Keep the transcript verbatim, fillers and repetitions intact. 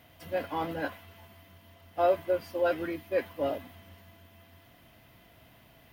on the of the Celebrity Fit Club.